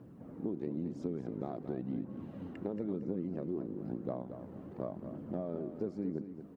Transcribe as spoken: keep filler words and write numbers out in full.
目前引起社会很大的对立，那这个这个影响度很很高啊，那这是一个